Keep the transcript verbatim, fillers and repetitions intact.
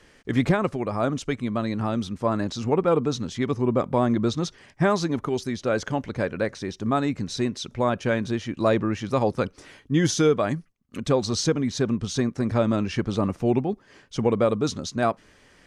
If you can't afford a home, and speaking of money and homes and finances, what about a business? You ever thought about buying a business? Housing, of course, these days, complicated access to money, consent, supply chains issues, labour issues, the whole thing. New survey tells us seventy-seven percent think home ownership is unaffordable. So what about a business? Now,